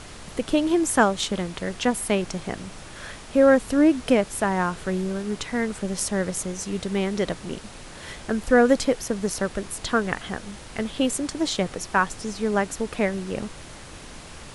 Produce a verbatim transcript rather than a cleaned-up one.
If the king himself should enter, just say to him, 'Here are three gifts I offer you in return for the services you demanded of me,' and throw the tips of the serpent's tongue at him, and hasten to the ship as fast as your legs will carry you."